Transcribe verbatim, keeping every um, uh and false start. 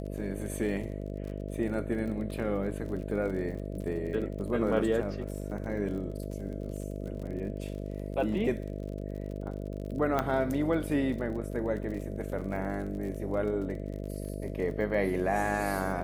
Sí, sí, sí. Sí, no tienen mucho esa cultura de, de del, pues bueno, del de mariachi. Los ajá, del, sí, de los, del mariachi. ¿A ti? Que, ah, bueno, ajá, a mí igual sí me gusta igual que Vicente Fernández, igual de, de que Pepe Aguilar,